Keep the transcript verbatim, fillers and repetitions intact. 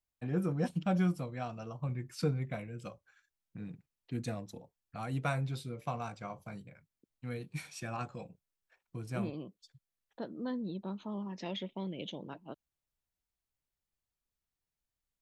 感觉怎么样，它就是怎么样的，然后你顺着感觉走，嗯，就这样做。然后一般就是放辣椒、放盐，因为咸辣口，我这样。嗯，那那你一般放辣椒是放哪种辣椒？